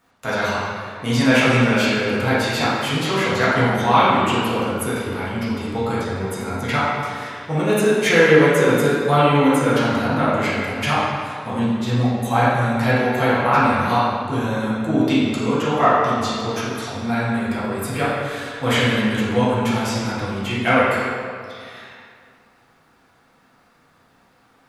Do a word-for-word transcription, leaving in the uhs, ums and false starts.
大家好，您现在收听的是德泰旗下寻求首家用华语制作的字体排音主题播客节目《自弹自唱》。我们的字是文字的字，关于文字的畅谈而不是弹唱。我们节目快嗯开播快有八年了哈，嗯，固定隔周二定期播出，从来没有跳过一次票。我是你们的主播文传新派同一句 Eric。